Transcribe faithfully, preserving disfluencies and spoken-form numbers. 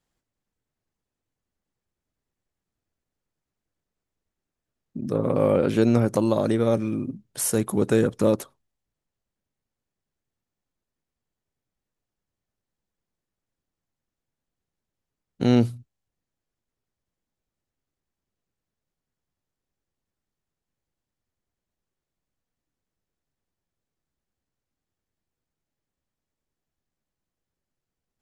ده جن هيطلع عليه بقى ال- السايكوباتية بتاعته. امم.